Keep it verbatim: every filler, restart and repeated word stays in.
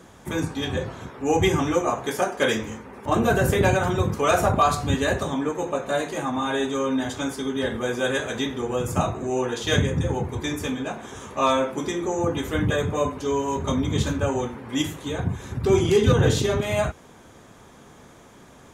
Deal है वो भी हम लोग आपके साथ करेंगे। ऑन द अदर साइड अगर हम लोग थोड़ा सा पास्ट में जाए तो हम लोग को पता है कि हमारे जो नेशनल सिक्योरिटी एडवाइज़र है अजीत डोवल साहब, वो रशिया गए थे, वो पुतिन से मिला और पुतिन को वो डिफरेंट टाइप ऑफ जो कम्युनिकेशन था वो ब्रीफ किया। तो ये जो रशिया में